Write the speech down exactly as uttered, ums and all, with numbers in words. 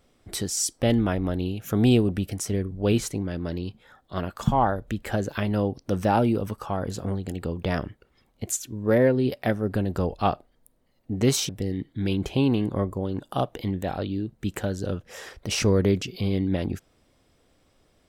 to spend my money. For me, it would be considered wasting my money on a car because I know the value of a car is only going to go down. It's rarely ever going to go up. This should have been maintaining or going up in value because of the shortage in manufacturing.